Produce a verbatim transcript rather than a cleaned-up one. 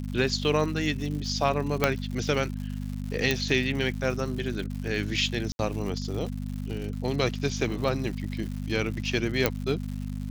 restoranda yediğim bir sarma belki mesela ben en sevdiğim yemeklerden biridir. E, vişneli sarma mesela. E, onun belki de sebebi annem çünkü bir ara bir kere bir yaptı.